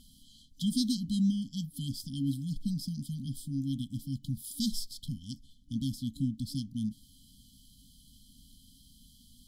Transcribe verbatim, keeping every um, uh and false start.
Do you think it would be more obvious that he was ripping something off from Reddit if they confessed to it and basically called the segment